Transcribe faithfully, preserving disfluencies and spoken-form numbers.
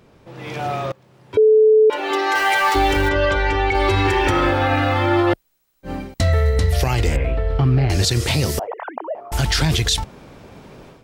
Friday, a man is impaled by a tragic